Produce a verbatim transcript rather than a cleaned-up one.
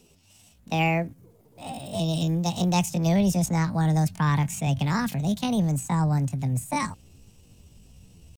They're in, in, indexed annuity is just not one of those products they can offer. They can't even sell one to themselves.